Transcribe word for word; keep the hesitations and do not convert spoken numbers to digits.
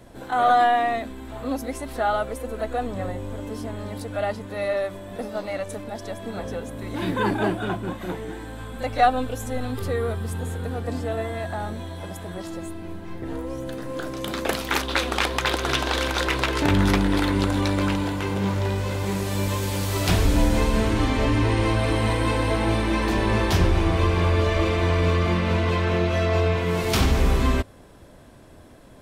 Ale moc bych si přála, abyste to takhle měli, protože mně připadá, že to je bezvadný recept na šťastný manželství. Tak já vám prostě jenom přeju, abyste se toho drželi a abyste byli šťastní.